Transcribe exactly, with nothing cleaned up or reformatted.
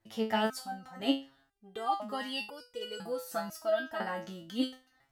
लेखेका छन् भने डब गरिएको तेलुगु संस्करणका लागि गीत